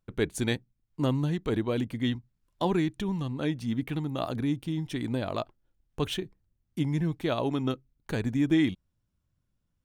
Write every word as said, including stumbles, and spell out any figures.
പെറ്റ്സിനെ നന്നായി പരിപാലിക്കുകയും അവർ ഏറ്റവും നന്നായി ജീവിക്കണമെന്ന് ആഗ്രഹിക്കുകയും ചെയ്യുന്നയാളാ, പക്ഷേ ഇങ്ങനെയൊക്കെ ആവുമെന്ന് കരുതിയതേയില്ല.